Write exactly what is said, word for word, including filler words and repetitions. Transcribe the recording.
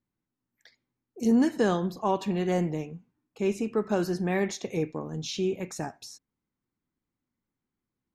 In the film's alternate ending, Casey proposes marriage to April and she accepts.